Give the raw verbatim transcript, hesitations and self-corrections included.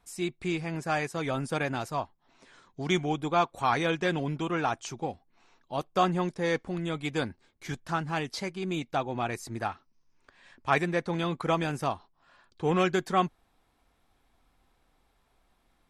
씨피 행사에서 연설에 나서 우리 모두가 과열된 온도를 낮추고 어떤 형태의 폭력이든 규탄할 책임이 있다고 말했습니다. 바이든 대통령은 그러면서 도널드 트럼프